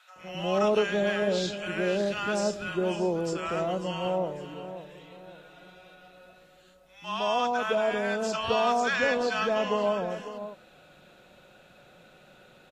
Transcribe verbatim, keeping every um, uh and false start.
مرغ عشق خسته و تنها، مادر تازه جوان